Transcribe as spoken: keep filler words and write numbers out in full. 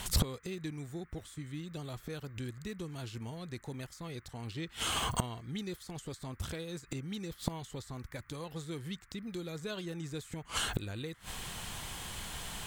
est de nouveau poursuivi dans l'affaire de dédommagement des commerçants étrangers en mille neuf cent soixante-treize et mille neuf cent soixante-quatorze, victimes de la zarianisation. La lettre